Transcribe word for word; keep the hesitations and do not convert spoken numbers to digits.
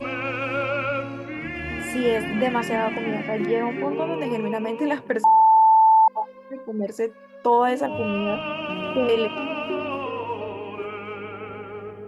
Si es demasiada comida, o sea, llega un punto donde genuinamente las personas de comerse toda esa comida que le